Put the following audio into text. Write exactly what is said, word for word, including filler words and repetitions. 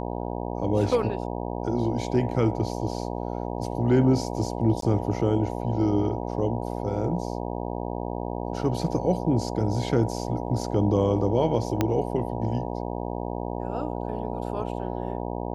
Aber ich, nicht. Also ich denke halt, dass das, das Problem ist, das benutzen halt wahrscheinlich viele Trump-Fans. Ich glaube, es hatte auch einen Sicherheitslückenskandal. Da war was, da wurde auch voll viel geleakt. Ja, kann ich mir gut vorstellen, ey.